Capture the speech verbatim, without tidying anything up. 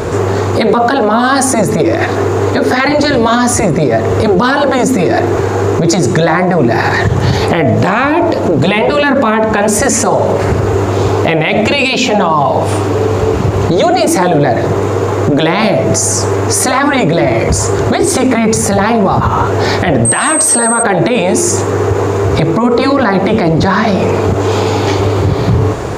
A buccal mass is there, a pharyngeal mass is there, a bulb is there, which is glandular, and that glandular part consists of an aggregation of unicellular glands, salivary glands, which secrete saliva, and that saliva contains a proteolytic enzyme.